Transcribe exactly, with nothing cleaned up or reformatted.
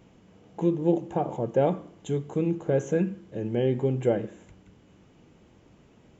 Goodwood Park Hotel Joo Koon Crescent and Marigold Drive